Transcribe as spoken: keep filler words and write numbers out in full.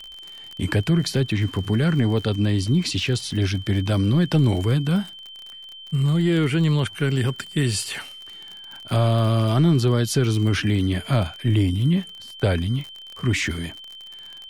и которые, кстати, очень популярны. Вот одна из них сейчас лежит передо мной. Это новая, да? Ну, ей уже немножко лет есть. А, она называется «Размышления о Ленине, Сталине, Хрущеве».